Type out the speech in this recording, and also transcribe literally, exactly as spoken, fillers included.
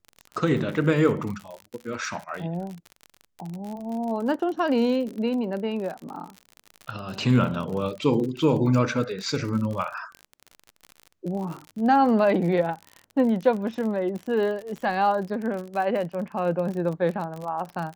可以的，这边也有中超，不过比较少而已。哦哦，那中超离离你那边远吗？呃，挺远的，我坐坐公交车得四十分钟吧。哇，那么远，那你这不是每一次想要就是买点中超的东西都非常的麻烦？